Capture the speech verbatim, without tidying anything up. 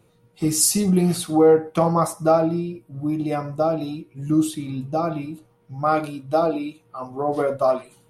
His siblings were Thomas Daly, William Daly, Lucille Daly, Maggie Daly, and Robert Daly.